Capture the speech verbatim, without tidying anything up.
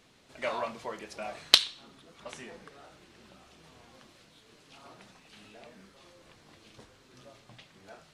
I gotta run before he gets back. I'll see you.